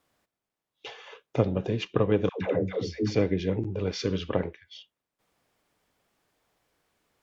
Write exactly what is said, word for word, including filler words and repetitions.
Tanmateix prové del caràcter zigzaguejant de les seves branques.